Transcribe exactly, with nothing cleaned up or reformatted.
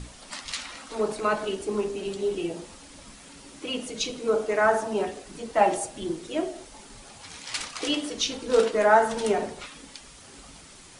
Вот, смотрите, мы перевели тридцать четвёртый размер, деталь спинки, тридцать четвёртый размер,